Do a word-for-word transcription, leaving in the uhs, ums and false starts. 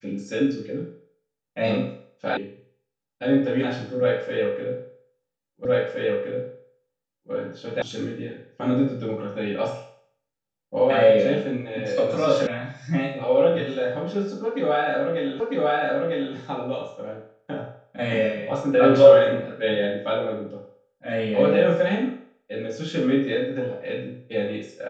في السيلز وكده. اه. يعني فهل انت مين عشان تقول رايك فيا وكده، رايك فيا وكده، وانت شويه على السوشيال ميديا، فانا ضد الديمقراطيه اصلا. هو يعني ايوه، شايف ان ان السوشيال، ارستقراطي يعني. هو راجل، هو مش ارستقراطي، هو ع- راجل هو ع- راجل على الله اصلا. ايوه ايوه، اصلا تقريبا بيشرب عينين من افورت. الحربيه يعني، فانا ضدها. ايوه هو ايوه. تقريبا فاهم ان السوشيال ميديا ادت ال- ادت يعني